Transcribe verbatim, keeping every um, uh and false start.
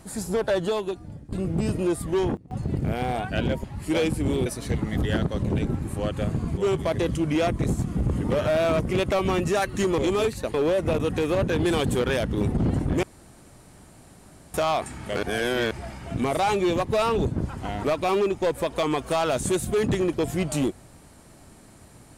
This is not a joke in business, bro. Ah, alafu kirahisi bro, social media yako akidai kukufuata. Wewe pate two D artists. Eh, kileta manja timu. Imeisha. Weather zote zote mimi nachorea tu. Sawa. Eh. Marangi wako yangu. Wako yangu niko paka makala. Face painting niko fiti.